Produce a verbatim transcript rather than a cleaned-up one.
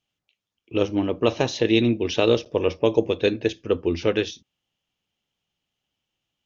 Los monoplazas serían impulsados por los poco potentes propulsores